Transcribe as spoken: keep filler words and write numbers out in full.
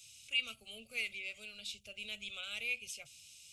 Prima comunque vivevo in una cittadina di mare che si